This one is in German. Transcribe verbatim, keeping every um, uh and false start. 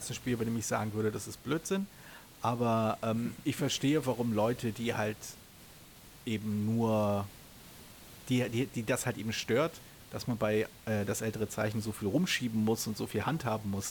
Das Spiel, bei dem ich sagen würde, das ist Blödsinn. Aber ähm, ich verstehe, warum Leute, die halt eben nur, die, die, die das halt eben stört, dass man bei äh, das ältere Zeichen so viel rumschieben muss und so viel handhaben muss,